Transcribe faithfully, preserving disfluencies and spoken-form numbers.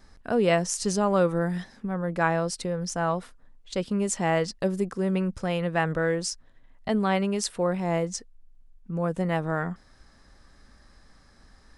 "Oh yes, 'tis all over," murmured Giles to himself, shaking his head over the glooming plain of embers, and lining his forehead more than ever.